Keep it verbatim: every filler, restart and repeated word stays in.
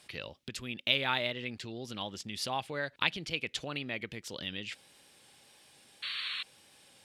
kill. Between A I editing tools and all this new software, I can take a twenty megapixel image